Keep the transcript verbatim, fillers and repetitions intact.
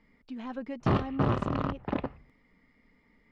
Do you have a good time last night?